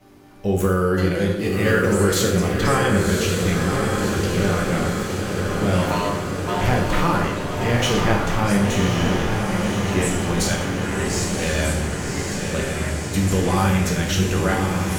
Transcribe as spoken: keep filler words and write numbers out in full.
over, you know, it, it aired over a certain amount of time, and eventually came out. You know, like, uh, well, had time. They actually had time to get voice actors and like do the lines and actually direct them.